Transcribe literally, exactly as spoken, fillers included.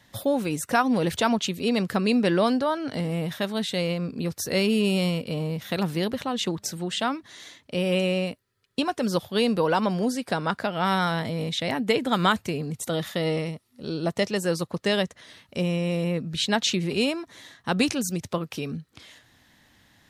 חו והזכרנו, אלף תשע מאות שבעים הם קמים בלונדון, חבר'ה שיוצאי חיל אוויר בכלל שהוצבו שם. אם אתם זוכרים בעולם המוזיקה מה קרה, שהיה די דרמטי, אם נצטרך לתת לזה איזו כותרת, בשנת שבעים, הביטלס מתפרקים.